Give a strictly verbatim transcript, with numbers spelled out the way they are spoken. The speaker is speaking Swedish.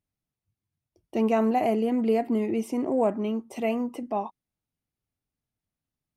Den gamla älgen blev nu i sin ordning trängd tillbaka.